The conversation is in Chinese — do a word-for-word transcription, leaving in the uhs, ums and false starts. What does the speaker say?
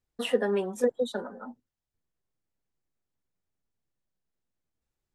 取的名字是什么呢？